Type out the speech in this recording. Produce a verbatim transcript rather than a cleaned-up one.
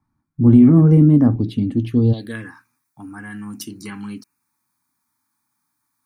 Buli lw'olemera ku kintu ky'oyagala omala n'okiggyamu ekirala.